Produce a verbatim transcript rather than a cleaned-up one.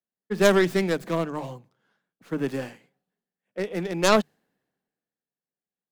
Here's everything that's gone wrong for the day. And, and, and now